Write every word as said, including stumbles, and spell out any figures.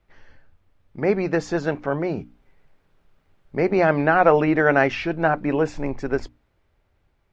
Maybe this isn't for me. Maybe I'm not a leader and I should not be listening to this